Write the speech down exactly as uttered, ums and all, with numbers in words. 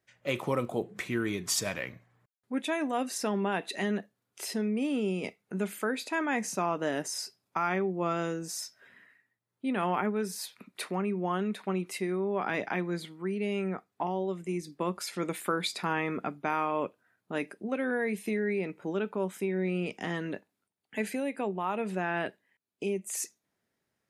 a quote-unquote period setting. Which I love so much. And to me, the first time I saw this, I was, you know, I was twenty-one, twenty-two. I, I was reading all of these books for the first time about like literary theory and political theory. And I feel like a lot of that, it's